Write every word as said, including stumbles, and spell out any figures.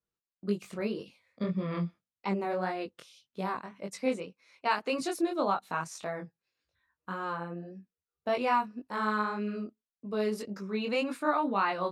week three. Mm-hmm. And they're like, yeah, it's crazy. Yeah, things just move a lot faster. Um, but yeah, um, was grieving for a while.